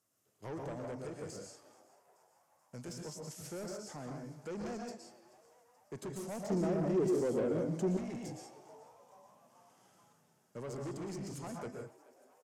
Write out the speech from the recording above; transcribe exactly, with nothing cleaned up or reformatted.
wrote down their papers. And this was the first time they met. It took forty-nine years for them to meet. There was a good reason to fight them.